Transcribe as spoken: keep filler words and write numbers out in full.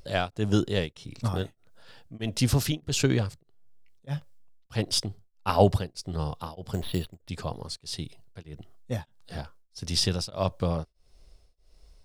er, det ved jeg ikke helt. Men, men de får fint besøg i aften. Ja. Prinsen, arveprinsen og arveprinsessen, de kommer og skal se balletten. Ja. Ja. Så de sætter sig op og